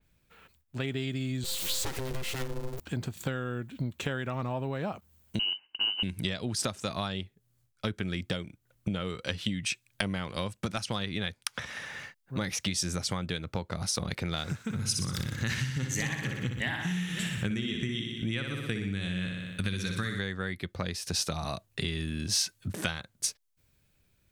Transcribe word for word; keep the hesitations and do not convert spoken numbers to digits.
late eighties, second edition into third, and carried on all the way up. Yeah, all stuff that I openly don't know a huge amount of, but that's why, you know, my excuse is that's why I'm doing the podcast, so I can learn. That's my... Exactly, yeah. And the, the, the other thing there that is a very, very, very good place to start is that